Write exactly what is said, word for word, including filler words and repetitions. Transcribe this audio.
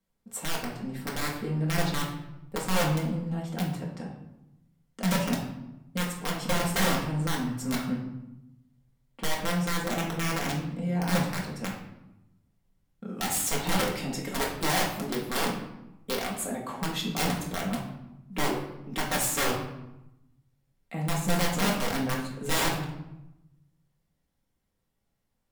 zappelt in die vorbeifliegende Leiter, weshalb er ihn leicht antippte. »Danke, jetzt brauche ich erst Zeit, keine Sorgen zu machen.« Dragon sah sie eine Weile an, ehe er antwortete. »Was zur Hölle könnte gerade er von dir wollen? Er und seine komischen Weihnachtsbäume. Du, du bist so...« Er las den Satz abgeändert, sah